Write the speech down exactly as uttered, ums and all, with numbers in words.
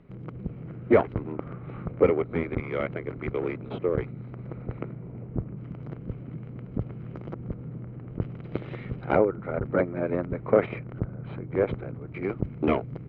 Yeah. Mm-hmm. But it would be the, uh, I think it would be the leading story. I wouldn't try to bring that into question, suggest that, would you? No.